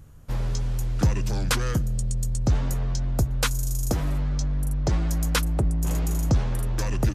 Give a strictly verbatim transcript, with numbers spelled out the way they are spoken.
Gotta come back.